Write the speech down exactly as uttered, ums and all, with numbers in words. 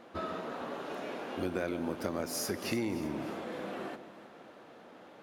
من المتمسكين